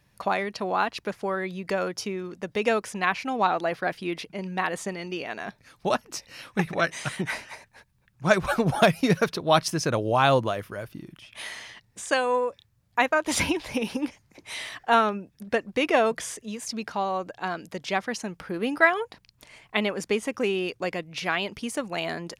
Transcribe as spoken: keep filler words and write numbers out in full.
required to watch before you go to the Big Oaks National Wildlife Refuge in Madison, Indiana. What? Wait, what? why, why, why do you have to watch this at a wildlife refuge? So I thought the same thing. Um, but Big Oaks used to be called um, the Jefferson Proving Ground. And it was basically like a giant piece of land